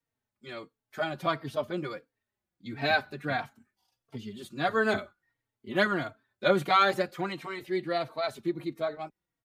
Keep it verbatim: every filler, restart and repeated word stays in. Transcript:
you know, trying to talk yourself into it. You have to draft them because you just never know. You never know. Those guys, that twenty twenty-three draft class that people keep talking about,